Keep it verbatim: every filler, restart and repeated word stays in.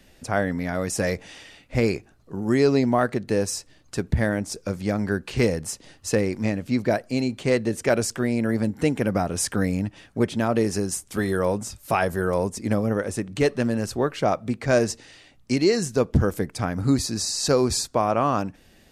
hiring me, I always say, hey, really market this to parents of younger kids. Say, man, if you've got any kid that's got a screen or even thinking about a screen, which nowadays is three-year-olds, five-year-olds, you know, whatever. I said, get them in this workshop because it is the perfect time. Hoos is so spot on.